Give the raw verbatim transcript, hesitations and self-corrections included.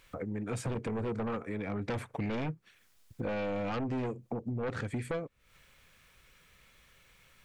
من اسهل الترمات اللي انا يعني قابلتها في الكليه. آه عندي مواد خفيفه